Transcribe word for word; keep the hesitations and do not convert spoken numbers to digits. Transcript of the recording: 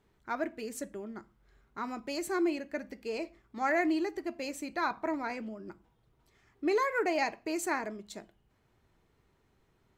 அவர் பேசட்டும்னா. அவன் பேசாமல் இருக்கிறதுக்கே மொழ நீளத்துக்கு பேசிட்டு அப்புறம் வாய மூடினான். மிலாடுடையார் பேச ஆரம்பித்தார்.